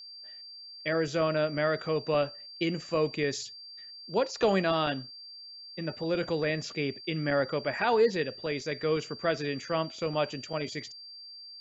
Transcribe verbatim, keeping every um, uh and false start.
Arizona, Maricopa in focus. What's going on in the political landscape in Maricopa? How is it a place that goes for President Trump so much in twenty sixteen